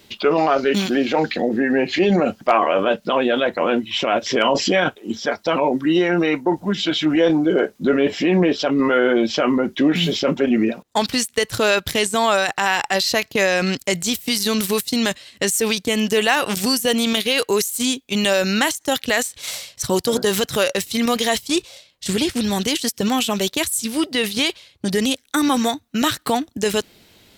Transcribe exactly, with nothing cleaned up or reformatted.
Justement, avec mmh. les gens qui ont vu mes films, par, maintenant il y en a quand même qui sont assez anciens, et certains ont oublié, mais beaucoup se souviennent de, de mes films et ça me, ça me touche mmh. et ça me fait du bien. En plus d'être présent à, à chaque euh, diffusion de vos films ce week-end-là, vous animerez aussi une masterclass. Ce sera autour de votre filmographie. Je voulais vous demander justement, Jean Becker, si vous deviez nous donner un moment marquant de votre